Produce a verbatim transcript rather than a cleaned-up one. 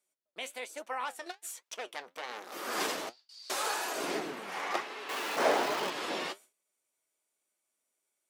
Mister Super Awesomeness, take him down.